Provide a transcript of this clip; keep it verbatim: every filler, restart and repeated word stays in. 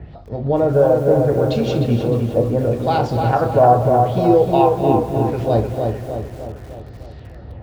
One of the things that we're teaching people at the end of the class is to have a dog who heel off loop, because like, like, like